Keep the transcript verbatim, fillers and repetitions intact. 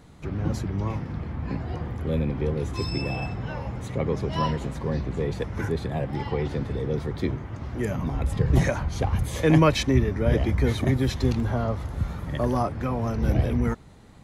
Massey tomorrow. Glenn and Aviles took the uh, struggles with runners in scoring position, position out of the equation today. Those were two yeah. monster yeah. shots. And much needed, right? Yeah. Because we just didn't have yeah. a lot going, and, right. and we we're